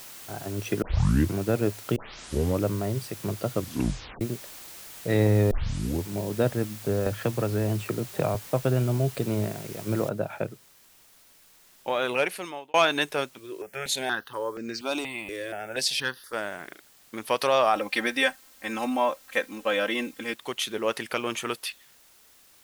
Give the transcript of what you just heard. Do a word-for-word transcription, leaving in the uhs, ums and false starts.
أنشيلوتي مدرب تقيل، ولما يمسك منتخب تقيل آه، ومدرب خبرة زي أنشيلوتي أعتقد إنه ممكن ي- يعملوا أداء حلو. هو الغريب في الموضوع ان انت بتقول سمعت، هو بالنسبه لي انا لسه شايف آه، من فتره على ويكيبيديا ان هم كانوا مغيرين الهيد كوتش دلوقتي لكارلو انشيلوتي.